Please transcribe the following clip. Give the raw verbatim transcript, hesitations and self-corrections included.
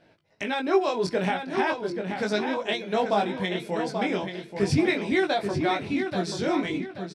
And I knew what was going to have to happen because I knew ain't nobody paying for his meal because he didn't hear that from God. He's presuming